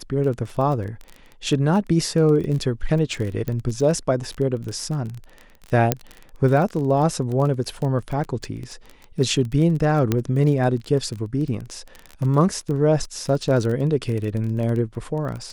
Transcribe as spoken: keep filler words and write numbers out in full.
Spirit of the Father, should not be so interpenetrated and possessed by the Spirit of the Son, that, without the loss of one of its former faculties, it should be endowed with many added gifts of obedience, amongst the rest such as are indicated in the narrative before us.